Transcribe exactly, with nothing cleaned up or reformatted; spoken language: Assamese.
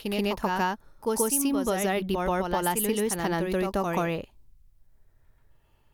খিনে থকা কছিম বজাৰ দ্বীপৰ পলাচীলৈ স্থানান্তৰিত কৰে।